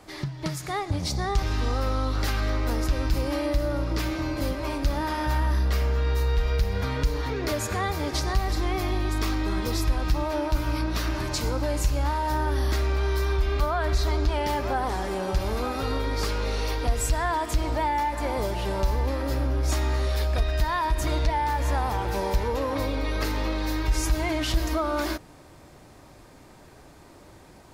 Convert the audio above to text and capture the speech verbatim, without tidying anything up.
Бесконечно возлюбил ты меня. Бесконечна жизнь, но лишь с тобой хочу быть я. Больше не боюсь, я за тебя держусь. Когда тебя зову, слышу твой